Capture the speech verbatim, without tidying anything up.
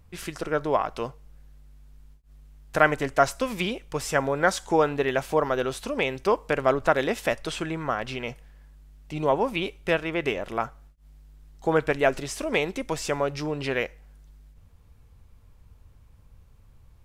il filtro graduato. Tramite il tasto V possiamo nascondere la forma dello strumento per valutare l'effetto sull'immagine. Di nuovo V per rivederla. Come per gli altri strumenti possiamo aggiungere